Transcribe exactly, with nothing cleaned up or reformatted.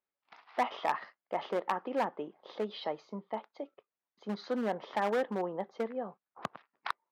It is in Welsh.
Bellach, gellir adeiladu lleisiau synthetig sy'n swnio'n llawer mwy naturiol.